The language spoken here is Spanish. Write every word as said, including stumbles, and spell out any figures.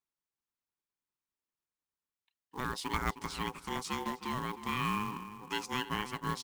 Bueno, sí, la adaptación que estoy haciendo últimamente, Disney, por ejemplo,